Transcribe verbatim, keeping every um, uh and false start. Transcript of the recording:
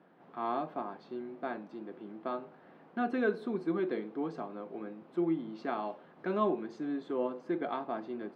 阿尔法星半径的平方。那这个数值会等于多少呢？我们注意一下哦，刚刚我们是不是说这个阿尔法星的